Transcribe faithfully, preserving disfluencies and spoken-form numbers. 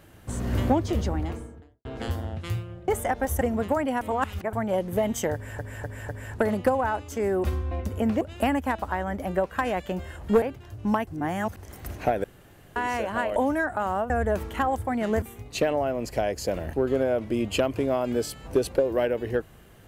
Won't you join us? This episode, we're going to have a lot of California adventure. We're going to go out to in the Anacapa Island and go kayaking with Mike Mail. Hi there. Hi, hi, owner of, of California Live Channel Islands Kayak Center. We're going to be jumping on this this boat right over here.